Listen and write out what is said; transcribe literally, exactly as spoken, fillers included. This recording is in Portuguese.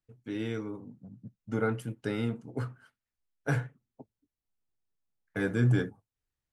pelo durante um tempo. É doideira.